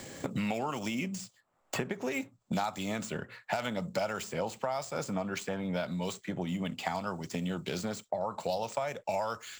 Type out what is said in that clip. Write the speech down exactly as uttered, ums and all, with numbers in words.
More leads, typically not the answer. Having a better sales process and understanding that most people you encounter within your business are qualified, are